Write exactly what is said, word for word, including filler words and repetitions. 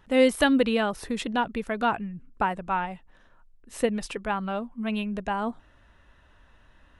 There is somebody else who should not be forgotten, by the by," said Mister Brownlow, ringing the bell.